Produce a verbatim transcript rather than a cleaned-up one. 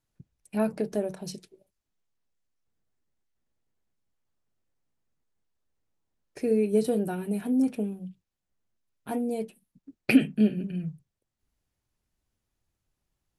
대학교 때를 다시 돌 그 예전에 나안에 한예종 한예종 음, 음, 음.